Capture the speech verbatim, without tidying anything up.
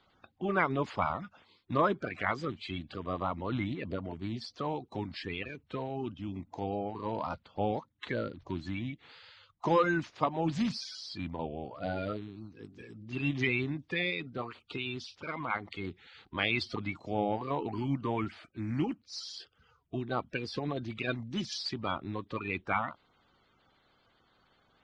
Un anno fa noi per caso ci trovavamo lì, abbiamo visto concerto di un coro ad hoc, così, col famosissimo eh, dirigente d'orchestra, ma anche maestro di coro, Rudolf Lutz, una persona di grandissima notorietà.